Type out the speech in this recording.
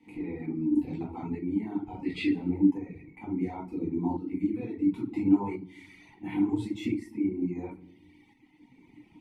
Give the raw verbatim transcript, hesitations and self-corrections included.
che la pandemia ha decisamente cambiato il modo di vivere di tutti noi eh, musicisti. Eh,